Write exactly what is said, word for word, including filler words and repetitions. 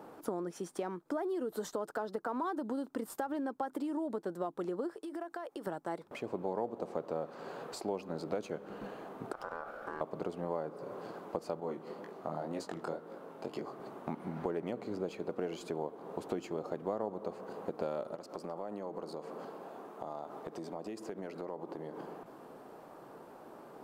систем. Планируется, что от каждой команды будут представлены по три робота, два полевых игрока и вратарь. Вообще футбол роботов – это сложная задача, подразумевает под собой несколько таких более мелких задач. Это прежде всего устойчивая ходьба роботов, это распознавание образов, это взаимодействие между роботами.